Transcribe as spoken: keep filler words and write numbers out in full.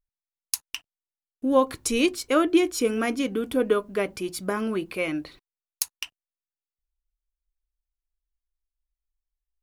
Wuok tich e odiechieng' ma ji duto dokga tich bang' wikend.